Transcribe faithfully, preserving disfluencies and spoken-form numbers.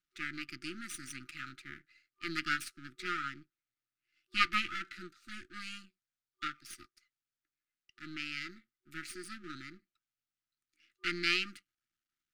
after Nicodemus's encounter in the Gospel of John, yet they are completely opposite. A man versus a woman, a named